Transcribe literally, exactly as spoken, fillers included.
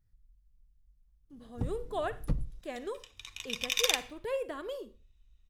ভয়ঙ্কর কেন? এটা কি এতটাই দামি?